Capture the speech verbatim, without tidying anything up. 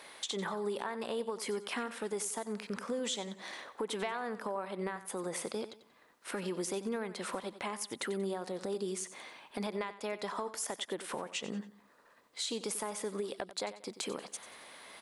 wholly unable to account for this sudden conclusion, which Valancourt had not solicited, for he was ignorant of what had passed between the elder ladies, and had not dared to hope such good fortune. She decisively objected to it.